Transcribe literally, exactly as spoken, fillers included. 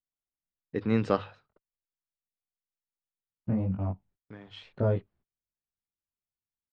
اتنين صح. اتنين اه. ماشي. طيب